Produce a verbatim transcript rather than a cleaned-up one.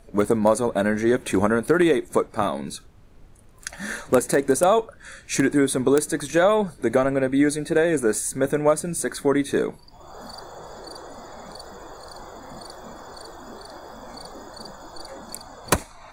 with a muzzle energy of two hundred thirty-eight foot-pounds. Let's take this out, shoot it through some ballistics gel. The gun I'm going to be using today is the Smith and Wesson six forty-two.